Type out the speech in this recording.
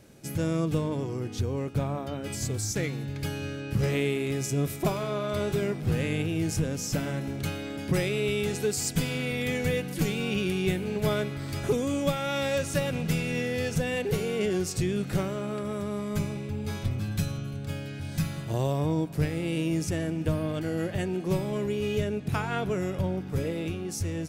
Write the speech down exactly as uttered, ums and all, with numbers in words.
The Lord your God. So sing. Praise the Father, praise the Son, praise the Spirit, three in one, who was and is and is to come. All praise and honor and glory and power, all praises